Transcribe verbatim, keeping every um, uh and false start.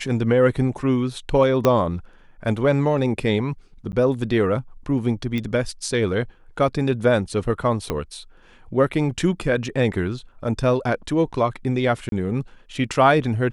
and American crews toiled on, and when morning came, the Belvidera, proving to be the best sailor, got in advance of her consorts, working two kedge anchors until at two o'clock in the afternoon she tried in her